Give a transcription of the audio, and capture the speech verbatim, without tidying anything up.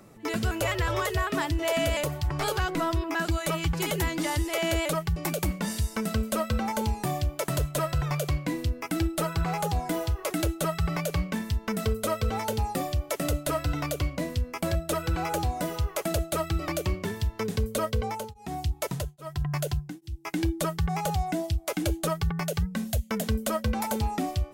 Nikungena mwana mane uba bomba guichi na njane